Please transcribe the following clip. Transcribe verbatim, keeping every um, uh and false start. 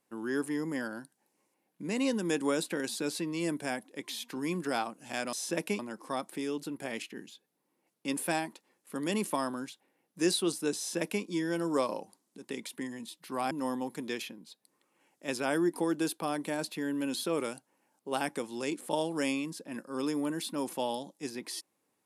a rearview mirror, many in the Midwest are assessing the impact extreme drought had on second on their crop fields and pastures. In fact, for many farmers, this was the second year in a row that they experienced dry normal conditions. As I record this podcast here in Minnesota, lack of late fall rains and early winter snowfall is extending.